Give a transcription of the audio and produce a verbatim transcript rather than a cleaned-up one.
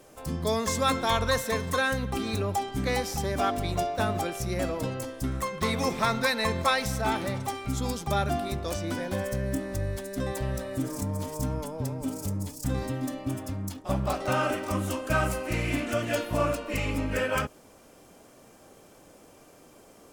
Con su atardecer tranquilo que se va pintando el cielo, dibujando en el paisaje sus barquitos y veleros. A patar con su castillo y el fortín de la